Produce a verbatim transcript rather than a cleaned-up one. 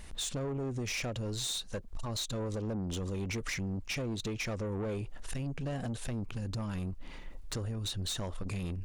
Slowly the shudders that passed over the limbs of the Egyptian chased each other away, faintly and faintly dying, till he was himself again.